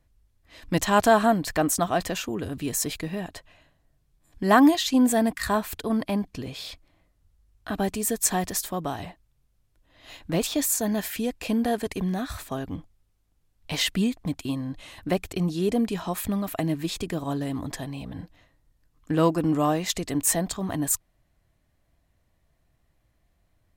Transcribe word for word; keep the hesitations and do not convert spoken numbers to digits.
Mit harter Hand, ganz nach alter Schule, wie es sich gehört. Lange schien seine Kraft unendlich, aber diese Zeit ist vorbei. Welches seiner vier Kinder wird ihm nachfolgen? Er spielt mit ihnen, weckt in jedem die Hoffnung auf eine wichtige Rolle im Unternehmen. Logan Roy steht im Zentrum eines